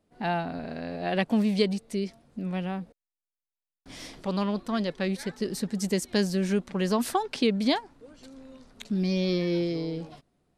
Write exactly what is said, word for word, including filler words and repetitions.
à, à la convivialité. Voilà. Pendant longtemps, il n'y a pas eu cette, ce petit espace de jeu pour les enfants qui est bien, mais